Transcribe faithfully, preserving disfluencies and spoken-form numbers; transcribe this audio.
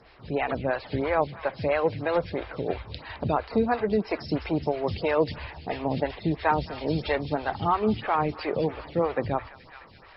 the anniversary of the failed military coup. About two hundred sixty people were killed and more than two thousand injured when the army tried to overthrow the government.